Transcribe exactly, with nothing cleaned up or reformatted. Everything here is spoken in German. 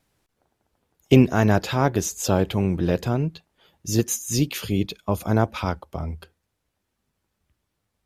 In einer Tageszeitung blätternd sitzt Siegfried auf einer Parkbank.